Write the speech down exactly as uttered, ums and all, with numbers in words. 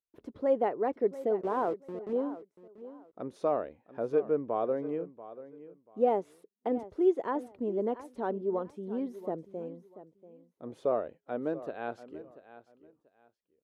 to play that record so loud, you? I'm sorry. Has it been bothering you? Yes, and please ask me the next time you want to use something. I'm sorry. I meant to ask you.